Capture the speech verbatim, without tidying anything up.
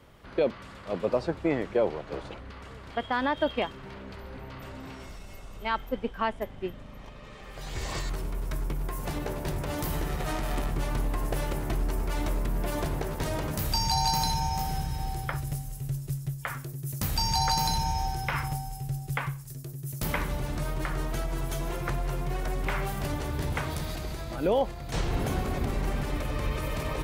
क्या आप बता सकती हैं क्या हुआ था उसे? बताना तो क्या, मैं आपको दिखा सकती हूँ। हेलो